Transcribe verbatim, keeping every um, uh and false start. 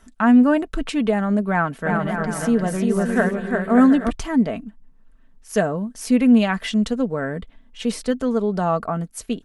I'm going to put you down on the ground for a minute to see whether you were hurt or only pretending." So, suiting the action to the word, she stood the little dog on its feet.